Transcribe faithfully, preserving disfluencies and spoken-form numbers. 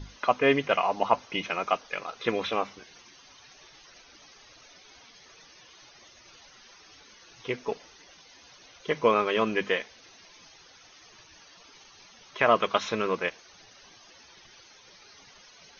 家庭見たらあんまハッピーじゃなかったような気もしますね。結構、結構なんか読んでて、キャラとか死ぬので、